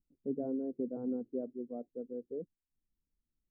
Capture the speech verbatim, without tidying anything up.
पे जाना है, केदारनाथ की आप जो बात कर रहे थे।